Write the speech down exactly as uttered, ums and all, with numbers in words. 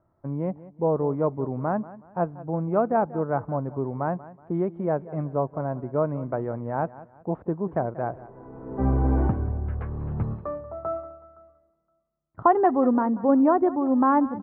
با رویا برومند از بنیاد عبدالرحمن برومند که یکی از امضا کنندگان این بیانیه است گفتگو کرده است. خانم برومند، بنیاد برومند